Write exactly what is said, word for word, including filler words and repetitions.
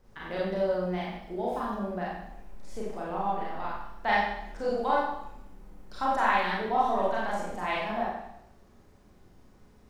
เดิมๆแหละกูก็ฟังมึงแบบสิบกว่ารอบแล้วอะแต่คือกูก็เข้าใจนะกูก็เคารพการตัดสินใจถ้าแบบ